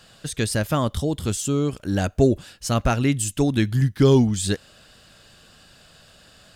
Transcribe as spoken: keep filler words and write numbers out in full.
ce que ça fait entre autres sur la peau, sans parler du taux de glucose.